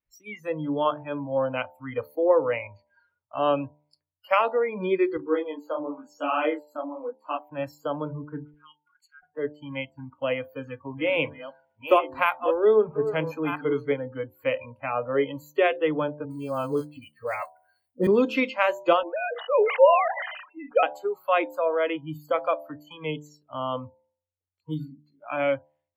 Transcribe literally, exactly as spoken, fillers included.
season, you want him more in that three to four range. Um, Calgary needed to bring in someone with size, someone with toughness, someone who could help protect their teammates and play a physical game. Yep. Thought Pat Maroon potentially could have been a good fit in Calgary. Instead, they went the Milan Lucic route. And Lucic has done that so far. He's got two fights already. He's stuck up for teammates. Um, he's uh,